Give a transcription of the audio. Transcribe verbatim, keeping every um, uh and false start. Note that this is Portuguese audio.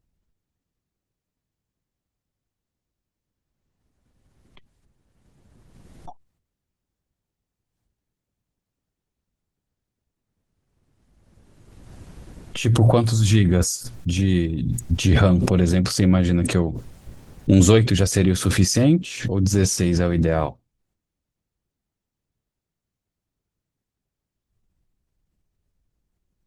Tipo, quantos gigas de, de RAM, por exemplo, você imagina que eu. Uns oito já seria o suficiente? Ou dezesseis é o ideal?